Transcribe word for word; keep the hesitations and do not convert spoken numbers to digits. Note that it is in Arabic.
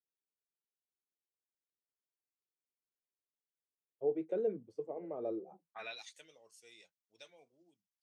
هو بيتكلّم بصفة عامة على ال على الأحكام العُرفية، وده موجود